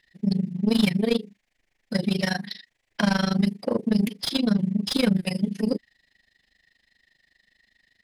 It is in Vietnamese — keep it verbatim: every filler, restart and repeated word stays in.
nguy hiểm đi, bởi vì là uh, mình mình khi mà khi mà mình